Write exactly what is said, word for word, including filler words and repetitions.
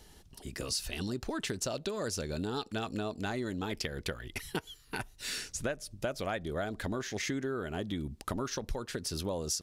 He goes, family portraits outdoors. I go, nope, nope, nope. Now you're in my territory. So that's that's what I do. Right? I'm a commercial shooter, and I do commercial portraits as well as